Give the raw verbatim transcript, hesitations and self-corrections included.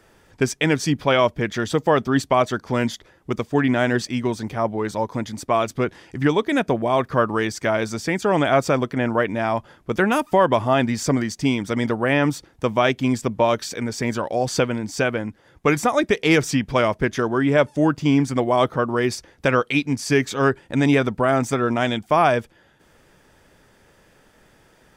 this N F C playoff picture. So far, three spots are clinched with the 49ers, Eagles, and Cowboys all clinching spots. But if you're looking at the wild card race, guys, the Saints are on the outside looking in right now, but they're not far behind these some of these teams. I mean, the Rams, the Vikings, the Bucks, and the Saints are all seven and seven. But it's not like the A F C playoff picture where you have four teams in the wild card race that are eight and six, or and then you have the Browns that are nine and five.